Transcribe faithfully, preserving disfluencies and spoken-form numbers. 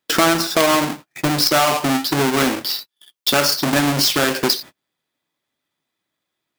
transform himself into the wind, just to demonstrate his